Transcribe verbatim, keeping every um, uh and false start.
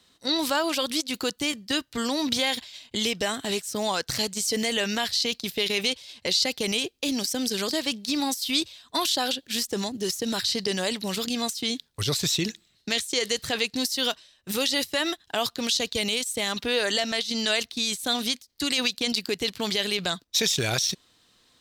On va aujourd'hui du côté de Plombières-les-Bains avec son traditionnel marché qui fait rêver chaque année. Et nous sommes aujourd'hui avec Guy Mansuy, en charge justement de ce marché de Noël. Bonjour Guy Mansuy. Bonjour Cécile. Merci d'être avec nous sur Vosges F M. Alors comme chaque année, c'est un peu la magie de Noël qui s'invite tous les week-ends du côté de Plombières-les-Bains. C'est cela. C'est...